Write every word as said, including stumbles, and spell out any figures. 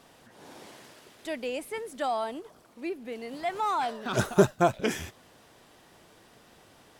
Today since dawn, we've been in Le Mans.